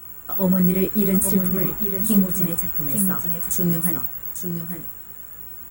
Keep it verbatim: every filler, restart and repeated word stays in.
어머니를 잃은 슬픔을 김우진의 작품에서 중요한 중요한